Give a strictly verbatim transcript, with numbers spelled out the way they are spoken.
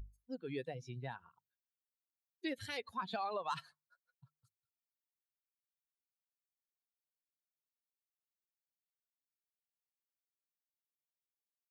四个月带薪假，这也太夸张了吧！